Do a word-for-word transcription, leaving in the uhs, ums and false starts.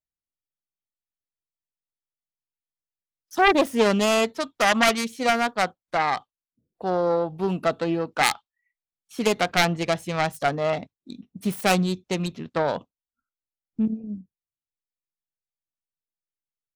そうですよね。ちょっとあまり知らなかった、こう、文化というか、知れた感じがしましたね。い実際に行ってみると。うん。